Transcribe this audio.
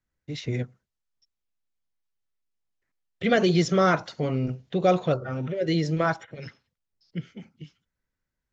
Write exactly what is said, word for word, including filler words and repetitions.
Sì, sì. Prima degli smartphone, tu calcola, prima degli smartphone.